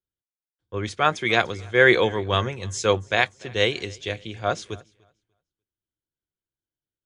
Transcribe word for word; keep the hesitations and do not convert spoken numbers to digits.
Well, the response we got was very overwhelming, and so back today is Jackie Huss with